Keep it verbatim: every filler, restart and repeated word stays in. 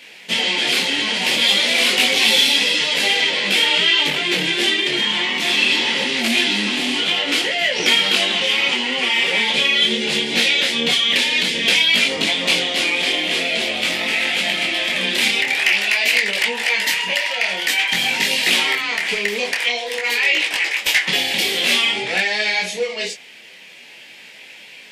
Look all right. That's when we